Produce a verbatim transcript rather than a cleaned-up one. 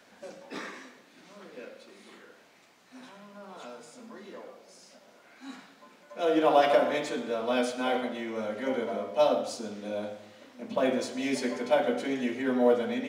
What are we up to here? Uh, some reels. Well, you know, like I mentioned uh, last night when you uh, go to the pubs and, uh, and play this music, the type of tune you hear more than any